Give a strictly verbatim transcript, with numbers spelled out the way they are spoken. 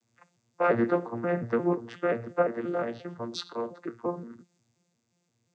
Beide Dokumente wurden später bei der Leiche von Scott gefunden.